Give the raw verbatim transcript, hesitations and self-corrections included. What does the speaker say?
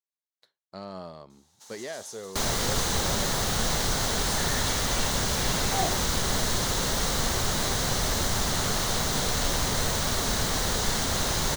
Um, but yeah, so